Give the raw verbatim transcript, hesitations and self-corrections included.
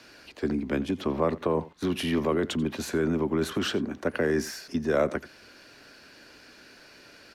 trening będzie, to warto zwrócić uwagę, czy my te syreny w ogóle słyszymy. Taka jest idea. Tak.